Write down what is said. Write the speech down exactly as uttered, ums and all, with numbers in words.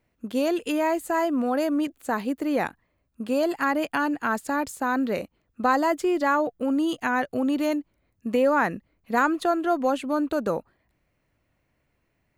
ᱜᱮᱞᱮᱭᱟᱭ ᱥᱟᱭ ᱢᱚᱲᱮ ᱢᱤᱛ ᱥᱟᱹᱦᱤᱛ ᱨᱮᱭᱟᱜ ᱜᱮᱞ ᱟᱨᱮ ᱟᱱ ᱟᱥᱟᱲᱼᱥᱟᱱ ᱨᱮ ᱵᱟᱞᱟᱡᱤ ᱨᱟᱣ ᱩᱱᱤ ᱟᱨ ᱩᱱᱤᱨᱮᱱ ᱫᱮᱣᱟᱱ ᱨᱟᱢᱪᱚᱱᱫᱨᱚ ᱵᱚᱥᱵᱚᱱᱛᱚ ᱫᱚ